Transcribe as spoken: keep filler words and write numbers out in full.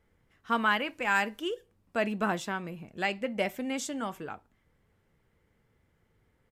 हमारे प्यार की परिभाषा में है, like the definition of love.